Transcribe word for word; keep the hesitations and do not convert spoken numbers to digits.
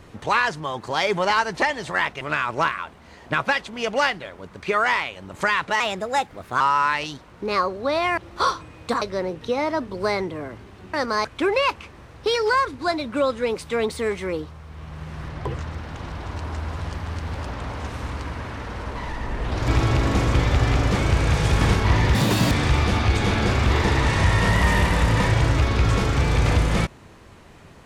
Plasmoclave without a tennis racket out loud. Now fetch me a blender with the puree and the frappe and the liquefy. Now where am I gonna get a blender? Where am I? Nick! He loves blended girl drinks during surgery.